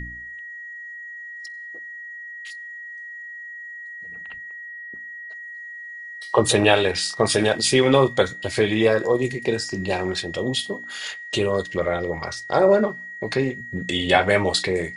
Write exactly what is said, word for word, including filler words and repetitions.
Con señales, con señales. Sí, uno pre- preferiría, el, oye, ¿qué crees que ya no me siento a gusto? Quiero explorar algo más. Ah, bueno, ok. Y ya vemos qué,